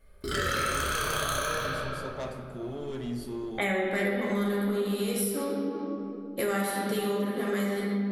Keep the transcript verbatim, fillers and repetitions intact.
Ou são só quatro cores, ou... É, o Império Romano eu conheço. Eu acho que tem outro que é mais